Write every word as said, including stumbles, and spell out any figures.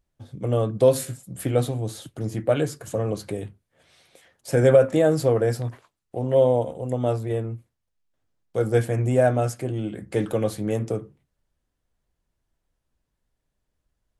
Bueno, dos filósofos principales que fueron los que se debatían sobre eso. Uno, uno más bien, pues defendía más que el, que el conocimiento.